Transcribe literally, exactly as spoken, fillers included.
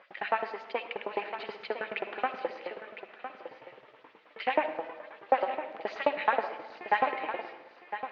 The fastest take forty inches two hundred process, two hundred process. Terrible. Well, the same houses, that houses.